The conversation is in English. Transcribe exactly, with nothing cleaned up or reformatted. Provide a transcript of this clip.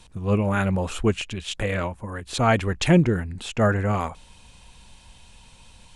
The little animal switched its tail, for its sides were tender and started off.